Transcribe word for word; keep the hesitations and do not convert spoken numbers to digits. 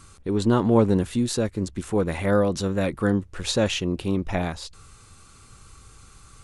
It was not more than a few seconds before the heralds of that grim procession came past.